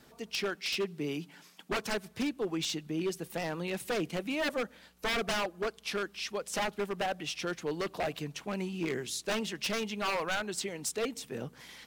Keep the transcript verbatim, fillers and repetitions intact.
the church should be, what type of people we should be as the family of faith. Have you ever thought about what church, what South River Baptist Church will look like in twenty years? Things are changing all around us here in Statesville.